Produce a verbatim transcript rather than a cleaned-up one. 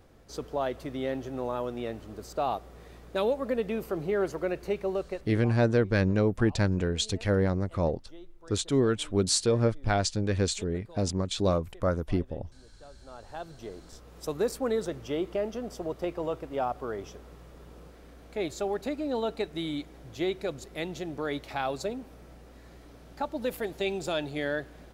supply to the engine, allowing the engine to stop. Now what we're going to do from here is we're going to take a look at... Even had there been no pretenders to carry on the cult, the Stuarts would still have passed into history as much loved by the people. It does not have Jakes. So this one is a Jake engine, so we'll take a look at the operation. Okay, so we're taking a look at the Jacobs engine brake housing. A couple different things on here.